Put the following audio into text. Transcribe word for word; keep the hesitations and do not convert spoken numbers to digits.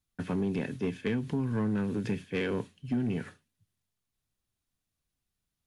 la familia DeFeo por Ronald DeFeo junior